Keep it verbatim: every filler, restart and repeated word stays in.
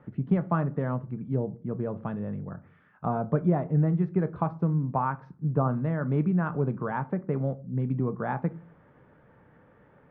If you can't find it there, I don't think you'll you'll be able to find it anywhere. Uh, but yeah, and then just get a custom box done there. Maybe not with a graphic. They won't maybe do a graphic.